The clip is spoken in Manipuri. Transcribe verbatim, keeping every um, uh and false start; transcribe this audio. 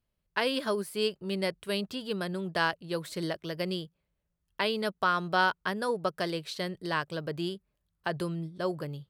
ꯑꯩ ꯍꯧꯖꯤꯛ ꯃꯤꯅꯠ ꯇ꯭ꯋꯦꯟꯇꯤꯒꯤ ꯃꯅꯨꯡꯗ ꯌꯧꯁꯤꯜꯂꯛꯂꯒꯅꯤ, ꯑꯩꯅ ꯄꯥꯝꯕ ꯑꯅꯧꯕ ꯀꯂꯦꯛꯁꯟ ꯂꯥꯛꯂꯕꯗꯤ ꯑꯗꯨꯝ ꯂꯧꯒꯅꯤ꯫